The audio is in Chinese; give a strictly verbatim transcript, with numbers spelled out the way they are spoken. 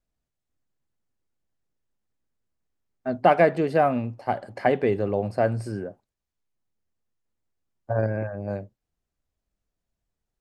呃，大概就像台台北的龙山寺啊。呃，